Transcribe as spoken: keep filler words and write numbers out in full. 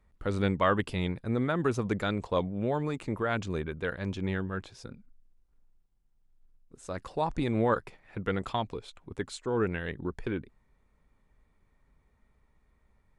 President Barbicane and the members of the gun club warmly congratulated their engineer Murchison. The cyclopean work had been accomplished with extraordinary rapidity.